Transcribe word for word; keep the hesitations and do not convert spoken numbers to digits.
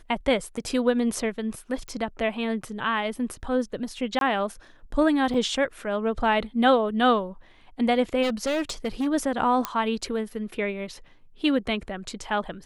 At this, the two women servants lifted up their hands and eyes and supposed that Mister Giles, pulling out his shirt frill, replied, "No, no," and that if they observed that he was at all haughty to his inferiors, he would thank them to tell him